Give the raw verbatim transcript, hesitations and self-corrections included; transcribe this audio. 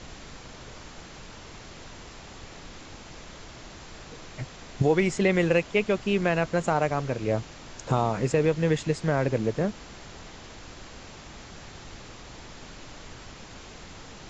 वो भी इसलिए मिल रखी है क्योंकि मैंने अपना सारा काम कर लिया। हाँ, इसे भी अपनी विश लिस्ट में ऐड कर लेते हैं।